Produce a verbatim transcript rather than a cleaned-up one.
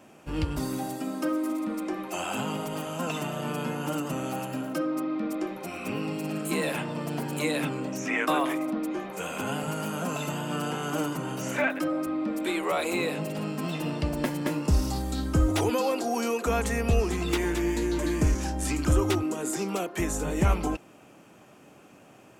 Pesa yambu